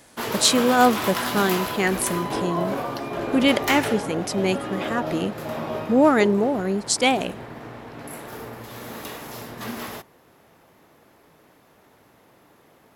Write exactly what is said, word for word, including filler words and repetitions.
But she loved the kind, handsome king, who did everything to make her happy, more and more each day.